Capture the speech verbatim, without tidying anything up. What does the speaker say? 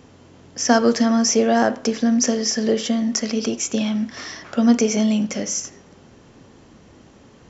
Salbutamol syrup, Difflam solution, Celebix D M, Promethazine linctus.